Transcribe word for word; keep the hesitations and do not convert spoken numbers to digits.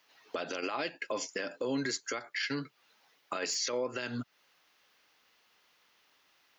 By the light of their own destruction, I saw them